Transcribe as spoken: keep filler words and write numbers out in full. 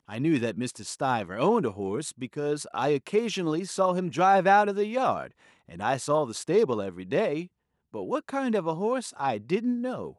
I knew that Mister Stiver owned a horse because I occasionally saw him drive out of the yard, and I saw the stable every day. But what kind of a horse I didn't know.